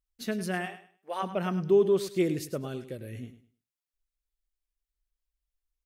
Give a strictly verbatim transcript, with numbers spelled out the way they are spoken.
हैं, वहां पर हम दो दो स्केल इस्तेमाल कर रहे हैं।